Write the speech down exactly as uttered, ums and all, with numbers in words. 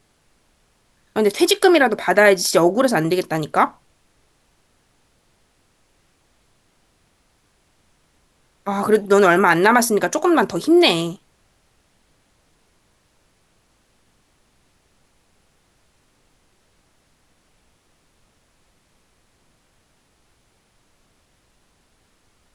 아, 근데 퇴직금이라도 받아야지. 진짜 억울해서 안 되겠다니까? 아, 그래도 너는 얼마 안 남았으니까 조금만 더 힘내.